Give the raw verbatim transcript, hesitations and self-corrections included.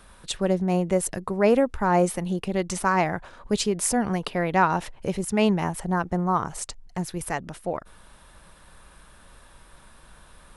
which would have made this a greater prize than he could desire, which he had certainly carried off if his mainmast had not been lost, as we said before.